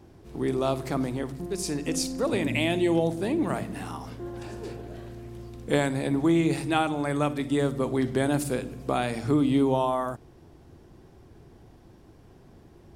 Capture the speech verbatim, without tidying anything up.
We love coming here. It's an, it's really an annual thing right now. And and we not only love to give, but we benefit by who you are.